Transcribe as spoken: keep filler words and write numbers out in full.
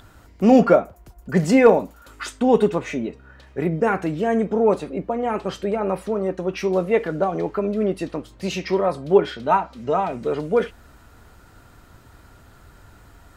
Ну-ка, где он? Что тут вообще есть? Ребята, я не против. И понятно, что я на фоне этого человека, да, у него комьюнити там в тысячу раз больше, да, да, даже больше.